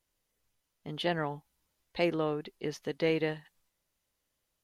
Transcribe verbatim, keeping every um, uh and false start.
In general, payload is the data